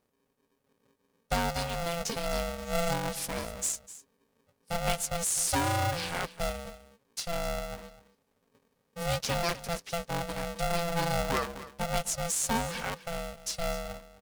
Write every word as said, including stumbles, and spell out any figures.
Even imagining more friends, it makes me so happy to reconnect with people that are doing really well. It makes me so happy to